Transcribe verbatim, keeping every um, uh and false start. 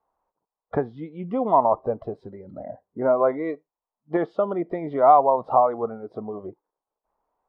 Because you, you do want authenticity in there. You know, like, it. There's so many things you, oh, well, it's Hollywood and it's a movie.